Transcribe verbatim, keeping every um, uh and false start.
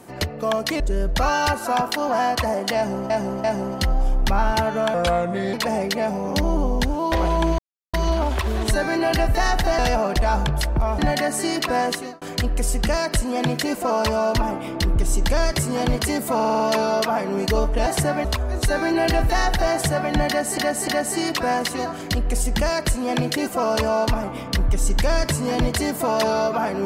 Quand qui te passe à fou à ta Maroni Seven of the fair or doubt, another see person. In case you got anything for your mind, in case you got anything for your mind, we go class seven. Seven of the fair, seven of the see the see the see person. In case you got anything for your mind, in case you got anything for your mind.